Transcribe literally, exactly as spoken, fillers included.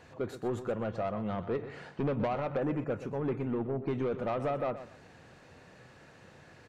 को एक्सपोज करना चाह रहा हूं यहाँ पे, जो मैं बारह पहले भी कर चुका हूं, लेकिन लोगों के जो एतराजात